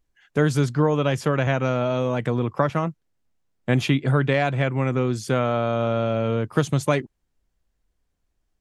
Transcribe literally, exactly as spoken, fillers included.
there's this girl that I sort of had a like a little crush on, and she her dad had one of those uh, Christmas light